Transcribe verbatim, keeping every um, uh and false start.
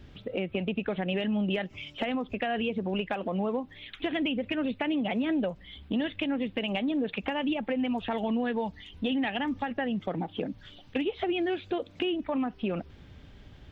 eh, científicos a nivel mundial, sabemos que cada día se publica algo nuevo. Mucha gente dice, es que nos están engañando. Y no es que nos estén engañando, es que cada día aprendemos algo nuevo y hay una gran falta de información. Pero ya sabiendo esto, ¿qué información